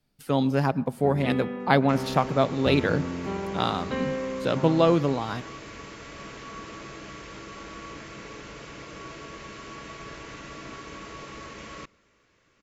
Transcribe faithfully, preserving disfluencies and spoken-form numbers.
films that happened beforehand that I wanted to talk about later. Um, so Below the Line.